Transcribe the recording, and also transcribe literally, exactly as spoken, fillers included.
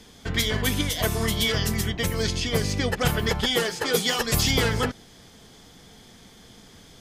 We're here every year in these ridiculous cheers, still repping the gear, still yelling cheers.